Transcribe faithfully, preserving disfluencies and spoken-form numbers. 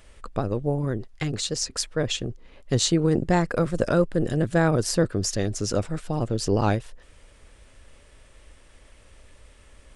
by the worn, anxious expression, and she went back over the open and avowed circumstances of her father's life.